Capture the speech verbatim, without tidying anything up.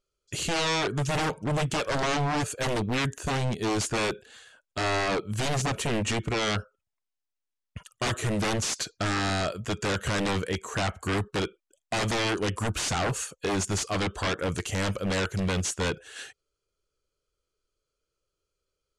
here that they don't really get along with, and the weird thing is that uh, Venus, Neptune, and Jupiter are convinced uh, that they're kind of a crap group, but other, like, Group South is this other part of the camp, and they're convinced that